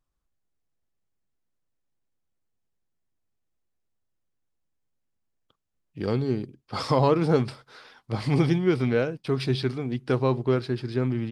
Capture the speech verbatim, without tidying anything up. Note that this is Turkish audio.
Yani harbiden ben bunu bilmiyordum ya. Çok şaşırdım. İlk defa bu kadar şaşıracağım bir bilgi.